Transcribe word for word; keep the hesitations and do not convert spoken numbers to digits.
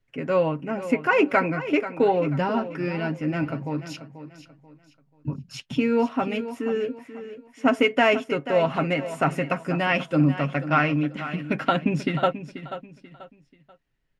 けど、なんか世界観が結構ダークなんですよ。なんかこう、地球を破滅させたい人と破滅させたくない人の戦いみたいな感じだ。